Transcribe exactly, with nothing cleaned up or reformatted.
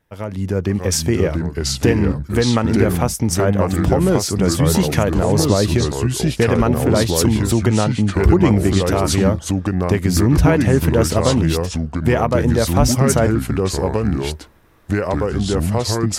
Lieder dem S W R. Denn wenn man in der Fastenzeit auf Pommes oder Süßigkeiten ausweiche, werde man vielleicht zum sogenannten Pudding-Vegetarier. Der Gesundheit helfe das aber nicht. Wer aber in der Fastenzeit Wer aber in der Fastenzeit